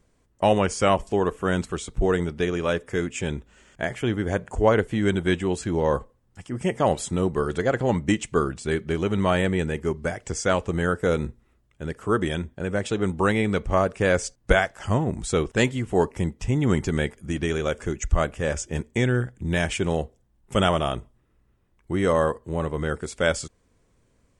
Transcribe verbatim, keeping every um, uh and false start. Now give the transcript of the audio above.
all my South Florida friends for supporting the Daily Life Coach. And actually, we've had quite a few individuals who are, we can't call them snowbirds. I got to call them beach birds. They they live in Miami and they go back to South America and, and the Caribbean, and they've actually been bringing the podcast back home. So thank you for continuing to make the Daily Life Coach podcast an international phenomenon. We are one of America's fastest